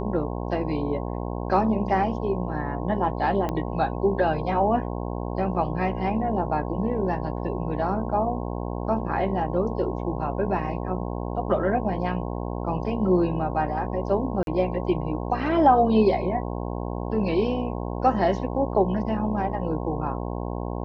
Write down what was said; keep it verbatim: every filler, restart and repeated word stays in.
cũng được, tại vì có những cái khi mà nó là đã là định mệnh cuộc đời nhau á, trong vòng hai tháng đó là bà cũng biết được là thật sự người đó có có phải là đối tượng phù hợp với bà hay không. Tốc độ đó rất là nhanh. Còn cái người mà bà đã phải tốn thời gian để tìm hiểu quá lâu như vậy á, tôi nghĩ có thể cuối cùng nó sẽ không phải là người phù hợp.